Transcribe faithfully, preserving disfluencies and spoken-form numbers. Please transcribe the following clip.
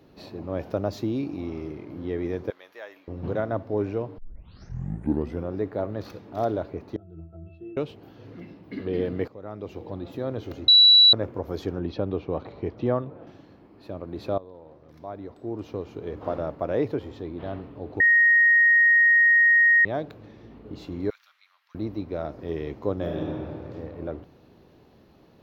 No es tan así y, y evidentemente hay un gran apoyo Nacional de Carnes a la gestión de los carniceros, eh, mejorando sus condiciones, sus instituciones, profesionalizando su gestión. Se han realizado varios cursos eh, para, para esto y seguirán ocurriendo. Y siguió esta misma política eh, con el, el actual.